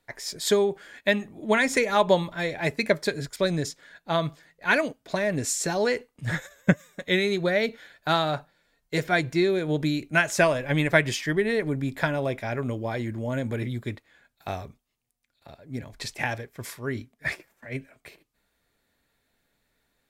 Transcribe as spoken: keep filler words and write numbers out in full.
So, and when I say album, I, I think I've t- explained this. Um, I don't plan to sell it in any way. Uh, if I do, it will be not sell it. I mean, if I distribute it, it would be kind of like, I don't know why you'd want it, but if you could, uh, uh, you know, just have it for free, right? Okay.